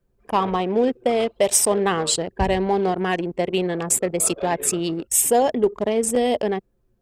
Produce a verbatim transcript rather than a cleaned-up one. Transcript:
ca mai multe personaje care în mod normal intervin în astfel de situații să lucreze în